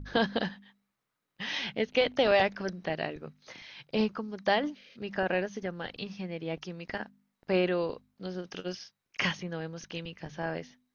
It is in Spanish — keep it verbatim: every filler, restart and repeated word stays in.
Es que te voy a contar algo. Eh, como tal, mi carrera se llama Ingeniería Química, pero nosotros casi no vemos química, ¿sabes?